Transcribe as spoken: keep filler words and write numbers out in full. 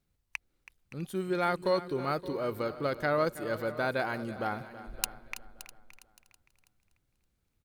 Ŋutsuvi la kɔ tomato eve kple karɔti eve da ɖe anyigba.